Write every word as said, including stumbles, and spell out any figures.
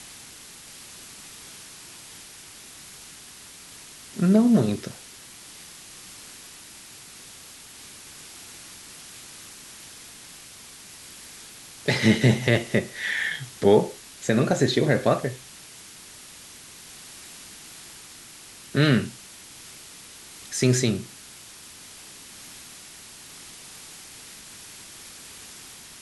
Não muito. Pô, você nunca assistiu Harry Potter? Hum, sim, sim.